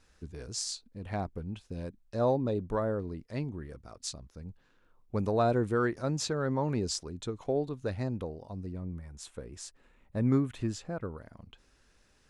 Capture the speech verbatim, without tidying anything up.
this, it happened that Elle made Brierly angry about something when the latter very unceremoniously took hold of the handle on the young man's face and moved his head around.